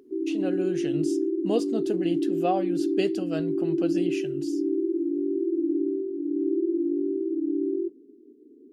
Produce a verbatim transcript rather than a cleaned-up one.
allusions, most notably to various Beethoven compositions.